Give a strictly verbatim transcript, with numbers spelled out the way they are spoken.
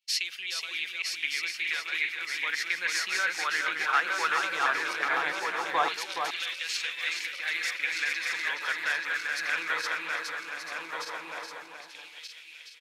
Safely आपको ये face deliver की जाती है और इसके अंदर सीआर क्वालिटी की हाई क्वालिटी के हाई क्वालिटी टेस्ट करते हैं क्या ये स्क्रीन लेंसेज को ब्लॉक करता है।